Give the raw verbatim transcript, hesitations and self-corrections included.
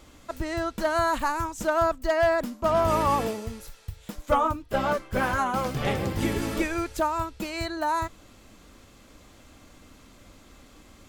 I built a house of dirt and bones from the ground, and you, you talk it like